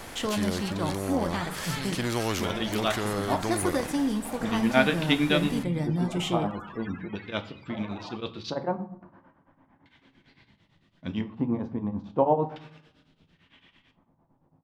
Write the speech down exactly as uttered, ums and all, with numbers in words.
说那是一种莫大的肯定。Donc, euh, donc, 那负责经营富康这个园地的人呢，就是。A new king has been installed.